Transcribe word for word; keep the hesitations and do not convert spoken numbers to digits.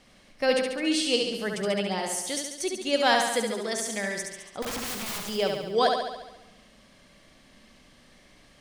Coach, appreciate you for joining us, just to give us and the listeners a idea of what